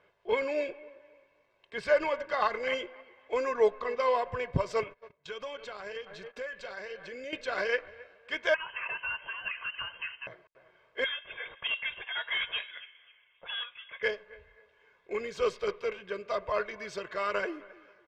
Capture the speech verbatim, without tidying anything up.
ਉਹਨੂੰ ਕਿਸੇ ਨੂੰ ਅਧਿਕਾਰ ਨਹੀਂ ਉਹਨੂੰ ਰੋਕਣ ਦਾ। ਉਹ ਆਪਣੀ ਫਸਲ ਜਦੋਂ ਚਾਹੇ ਜਿੱਥੇ ਚਾਹੇ ਜਿੰਨੀ ਚਾਹੇ ਕਿਤੇ उन्नीस सौ सतहत्तर जनता पार्टी की सरकार आई